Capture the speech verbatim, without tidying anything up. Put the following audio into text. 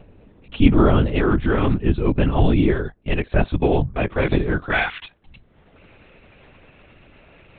Quiberon Aerodrome is open all year and accessible by private aircraft.